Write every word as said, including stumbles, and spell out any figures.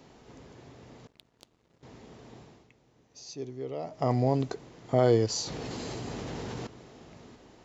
сервера амонг ас